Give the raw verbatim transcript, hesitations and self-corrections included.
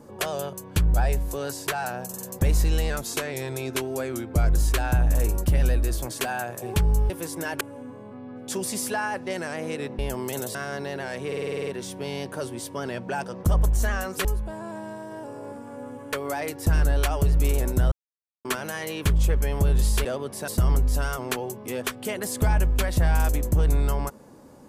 up, right foot slide. Basically, I'm saying either way, we bout to slide. Hey, can't let this one slide. Hey, if it's not two C slide, then I hit it. Damn in a sign, then I hit a spin. Cause we spun that block a couple times. The right time, there'll always be another. I'm not even tripping, we'll just say double time. Summertime, whoa, yeah. Can't describe the pressure I be putting on my.